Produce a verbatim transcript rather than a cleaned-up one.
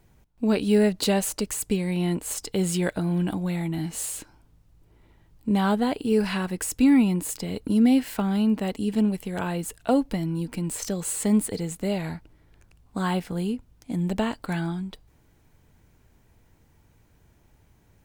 What you have just experienced is your own awareness. Now that you have experienced it, you may find that even with your eyes open, you can still sense it is there, lively in the background.